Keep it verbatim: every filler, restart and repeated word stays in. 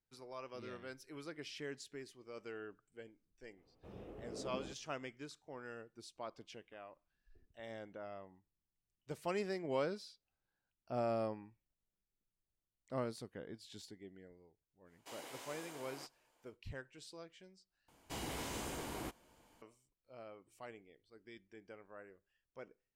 There's a lot of other yeah. events. It was like a shared space with other event things. And so I was just trying to make this corner the spot to check out. And um, the funny thing was, um, oh, it's okay. It's just to give me a little warning. But the funny thing was the character selections of uh, fighting games. Like they, they've done a variety of them. But